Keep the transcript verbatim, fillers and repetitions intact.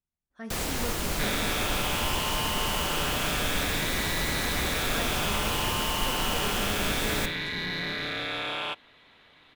I see what you mean.